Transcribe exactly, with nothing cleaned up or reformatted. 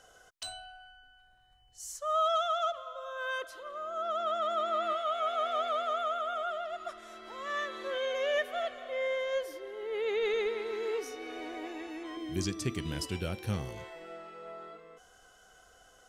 Visit Ticketmaster dot com.